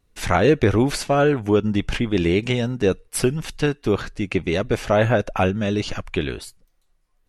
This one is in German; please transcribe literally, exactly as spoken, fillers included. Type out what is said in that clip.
Freie Berufswahl wurden die Privilegien der Zünfte durch die Gewerbefreiheit allmählich abgelöst.